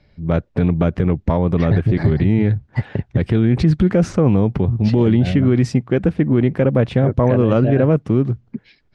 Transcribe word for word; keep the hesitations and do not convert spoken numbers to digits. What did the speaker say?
batendo, batendo palma do lado da figurinha. Aquilo ali não tinha explicação, não, pô. Um Tinha bolinho de não. figurinha, cinquenta figurinhas, o cara batia uma O palma do cara lado e já, virava tudo.